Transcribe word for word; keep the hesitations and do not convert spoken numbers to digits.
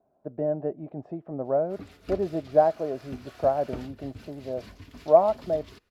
the bend that you can see from the road, it is exactly as he's describing. You can see the rock may